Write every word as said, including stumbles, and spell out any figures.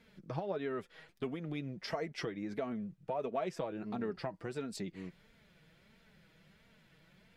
The whole idea of the win-win trade treaty is going by the wayside in, mm. under a Trump presidency. Mm.